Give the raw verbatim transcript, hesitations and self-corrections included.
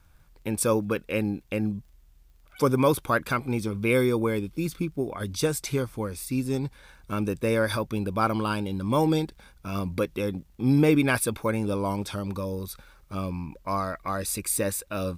And so, but, and, and for the most part, companies are very aware that these people are just here for a season, um, that they are helping the bottom line in the moment, um, but they're maybe not supporting the long-term goals um, or, or success of